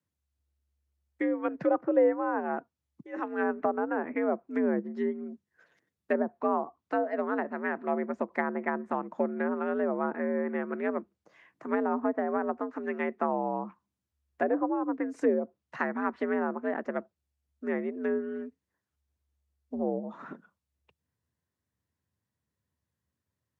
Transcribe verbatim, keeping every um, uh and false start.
คือมันทุลักทุเลมากอะที่ทำงานตอนนั้นน่ะคือแบบเหนื่อยจริงๆแต่แบบก็ก็ไอ้ตรงนั้นแหละทำให้แบบเรามีประสบการณ์ในการสอนคนเนาะเราก็เลยแบบว่าเออเนี่ยมันก็แบบทำให้เราเข้าใจว่าเราต้องทำยังไงต่อแต่ด้วยความว่ามันเป็นสื่อแบบถ่ายภาพใช่ไหมล่ะมันก็เลยอาจจะแบบเหนื่อยนิดนึงโอ้โห